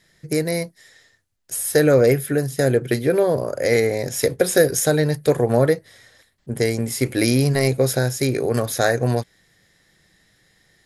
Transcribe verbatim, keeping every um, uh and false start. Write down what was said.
Tiene, se lo ve influenciable, pero yo no, eh, siempre se salen estos rumores de indisciplina y cosas así. Uno sabe cómo